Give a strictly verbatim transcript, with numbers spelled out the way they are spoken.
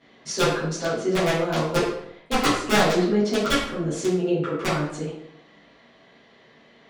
Circumstances all allow, but if it's drowned, it may take up from the seeming impropriety.